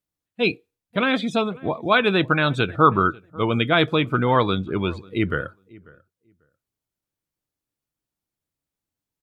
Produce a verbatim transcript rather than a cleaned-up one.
Hey, can I ask you something? Why do they pronounce it Herbert, but when the guy played for New Orleans, it was Hebert?